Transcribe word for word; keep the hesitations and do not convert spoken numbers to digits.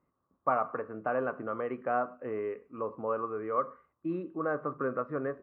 para presentar en Latinoamérica eh, los modelos de Dior. Y una de estas presentaciones